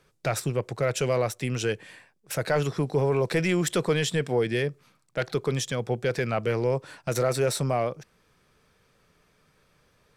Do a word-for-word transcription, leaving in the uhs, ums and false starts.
tá služba pokračovala s tým, že sa každú chvíľku hovorilo, kedy už to konečne pôjde, tak to konečne o pol piatej nabehlo a zrazu ja som mal